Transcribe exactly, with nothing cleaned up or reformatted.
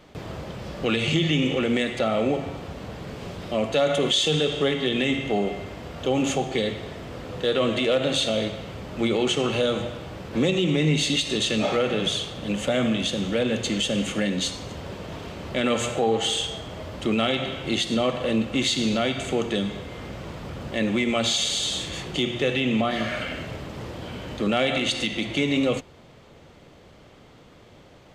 o le healing o le mea tāua. Au tātou celebrate le nei po, don't forget that on the other side we also have many, many sisters and brothers and families and relatives and friends. And of course, tonight is not an easy night for them, and we must keep that in mind. Tonight is the beginning of